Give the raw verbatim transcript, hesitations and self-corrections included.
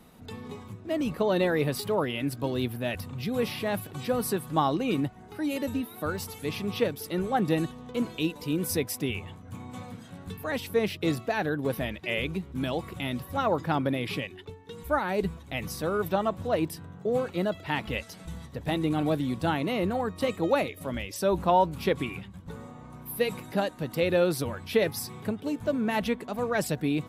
Many culinary historians believe that Jewish chef Joseph Maalin created the first fish and chips in London in eighteen sixty. Fresh fish is battered with an egg, milk, and flour combination, fried and served on a plate or in a packet, depending on whether you dine in or take away from a so-called chippy. Thick-cut potatoes or chips complete the magic of a recipe